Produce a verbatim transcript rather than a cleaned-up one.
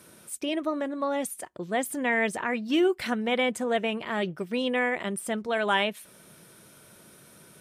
Sustainable Minimalist listeners, are you committed to living a greener and simpler life?